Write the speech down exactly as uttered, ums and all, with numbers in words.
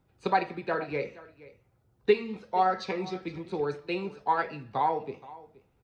Somebody could be thirty-eight. Things are changing for you, Taurus. Things are evolving.